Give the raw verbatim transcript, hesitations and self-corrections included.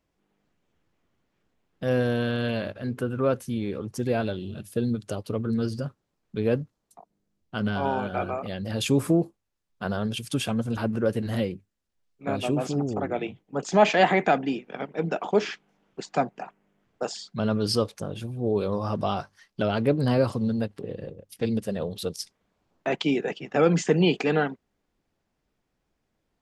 آه، انت دلوقتي قلت لي على الفيلم بتاع تراب الماس ده. بجد اه لا انا لا يعني هشوفه. انا ما شفتوش عامه لحد دلوقتي النهائي. لا لا فهشوفه. لازم تتفرج عليه، ما تسمعش اي حاجه قبليه، فاهم؟ ابدا خش واستمتع بس. ما انا بالظبط هشوفه وهبقى لو عجبني هاجي اخد منك آه، فيلم تاني او مسلسل. اكيد اكيد هبقى مستنيك، لان انا